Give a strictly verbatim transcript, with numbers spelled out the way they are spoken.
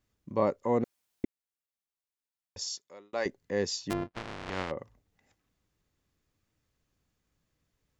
But on as alike as you are.